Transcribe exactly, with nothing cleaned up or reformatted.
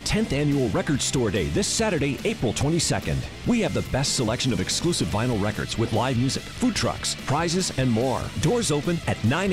tenth Annual Record Store Day this Saturday, April twenty-second. We have the best selection of exclusive vinyl records with live music, food trucks, prizes, and more. Doors open at nine